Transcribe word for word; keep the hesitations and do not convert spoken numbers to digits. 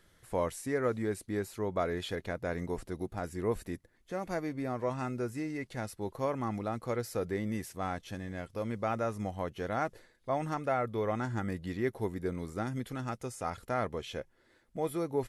فارسی رادیو اس بی اس رو برای شرکت در این گفتگو پذیرفتید. جناب حبیبیان، راه اندازی یک کسب و کار معمولاً کار ساده‌ای نیست و چنین اقدامی بعد از مهاجرت و اون هم در دوران همهگیری کووید نوزده میتونه حتی سخت‌تر باشه. موضوع گفتگو